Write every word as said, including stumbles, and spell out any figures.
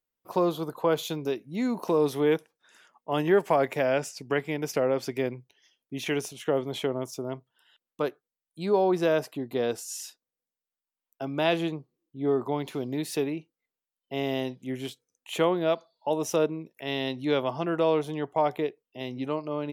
close with a question that you close with on your podcast, Breaking Into Startups. Again, be sure to subscribe in the show notes to them. But you always ask your guests, imagine you're going to a new city and you're just showing up all of a sudden and you have one hundred dollars in your pocket and you don't know any